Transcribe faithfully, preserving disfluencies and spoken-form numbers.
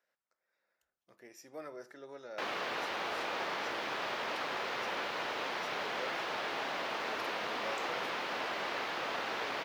Ok, sí, bueno, es que luego la...